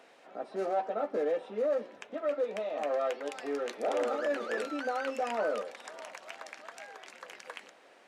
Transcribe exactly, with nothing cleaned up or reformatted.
I see her walking up there. There she is. Give her a big hand. All right, let's hear it. one hundred eighty-nine dollars.